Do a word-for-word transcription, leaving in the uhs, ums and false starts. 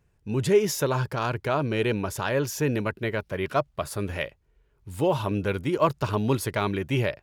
مجھے اس صلاح کار کا میرے مسائل سے نمٹنے کا طریقہ پسند ہے۔ وہ ہمدردی اور تحمل سے کام لیتی ہے۔